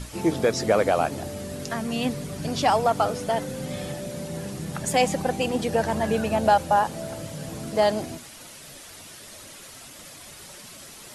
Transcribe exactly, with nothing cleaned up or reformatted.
akhir dari segala-galanya. Amin. Insya Allah Pak Ustadz. Saya seperti ini juga karena bimbingan Bapak. Dan